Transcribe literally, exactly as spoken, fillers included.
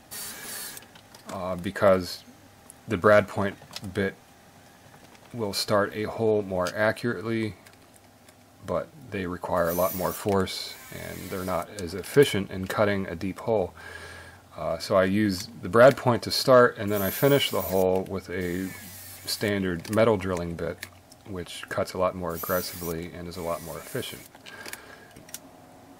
uh, because the brad point bit will start a hole more accurately, but they require a lot more force and they're not as efficient in cutting a deep hole. Uh, so I use the brad point to start, and then I finish the hole with a standard metal drilling bit, which cuts a lot more aggressively and is a lot more efficient.